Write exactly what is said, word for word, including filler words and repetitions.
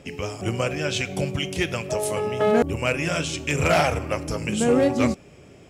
Le mariage est compliqué dans ta famille. Le mariage est rare dans ta maison. Dans